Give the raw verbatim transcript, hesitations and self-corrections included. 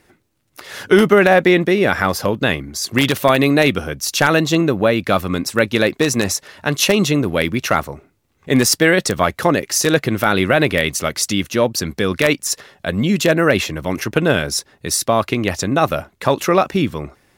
Uber and Airbnb are household names, redefining neighbourhoods, challenging the way governments regulate business, and changing the way we travel. In the spirit of iconic Silicon Valley renegades like Steve Jobs and Bill Gates, a new generation of entrepreneurs is sparking yet another cultural upheaval